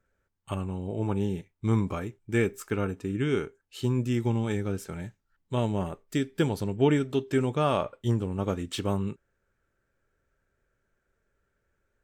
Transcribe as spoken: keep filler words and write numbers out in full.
あの、主にムンバイで作られているヒンディー語の映画ですよね。まあまあ、って言ってもそのボリウッドっていうのがインドの中で一番